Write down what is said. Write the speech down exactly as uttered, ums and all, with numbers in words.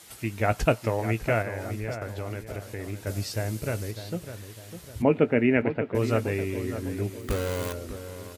Figata atomica è la mia stagione preferita di sempre adesso. Molto carina questa cosa dei loop